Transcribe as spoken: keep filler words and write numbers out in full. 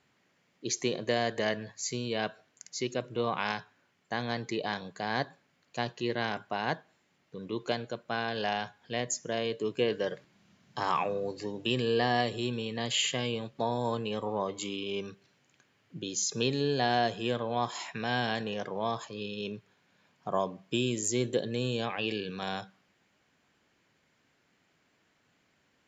Isti'dadan, siap. Sikap doa, tangan diangkat, kaki rapat, tundukkan kepala. Let's pray together. A'udzu billahi minasyaitonir rajim. Bismillahirrahmanirrahim. Rabbi zidni ilma.